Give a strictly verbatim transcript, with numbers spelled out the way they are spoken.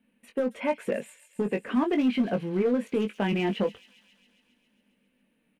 Texas, with a combination of real estate financial